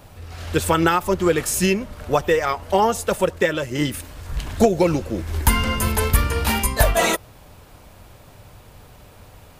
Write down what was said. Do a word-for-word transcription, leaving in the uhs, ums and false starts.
Dus vanavond wil ik zien wat hij aan ons te vertellen heeft. Kogoluku.